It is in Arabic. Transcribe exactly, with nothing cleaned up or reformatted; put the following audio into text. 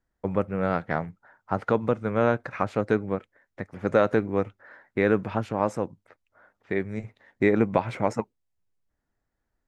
كبر دماغك يا عم. هتكبر دماغك، الحشرة تكبر، تكلفتها تكبر، يقلب بحشو عصب. فاهمني؟ يقلب بحشو عصب.